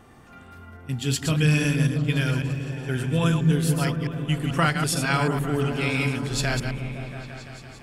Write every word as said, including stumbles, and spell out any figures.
and just come in and, you know, there's one, there's like, you can practice an hour before the game and just have